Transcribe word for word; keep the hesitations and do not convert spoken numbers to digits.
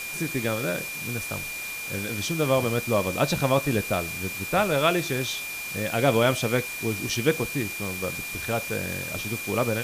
עשיתי גם זה, מן הסתם. ושום דבר באמת לא עבד. עד שחברתי לטל, וטל הראה לי שיש, אגב, הוא היה משווק, הוא שיווק אותי, בתחילת השיתוף פעולה בינינו,